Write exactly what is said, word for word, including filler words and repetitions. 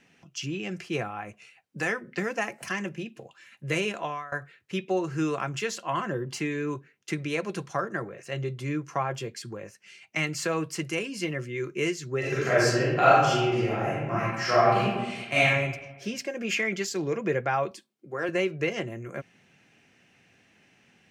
G M P I, they're they're that kind of people. They are people who I'm just honored to to be able to partner with and to do projects with. And so today's interview is with the president of G M P I, Mike Schrage, and he's going to be sharing just a little bit about where they've been and